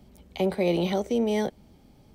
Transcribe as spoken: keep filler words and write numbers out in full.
and creating a healthy meal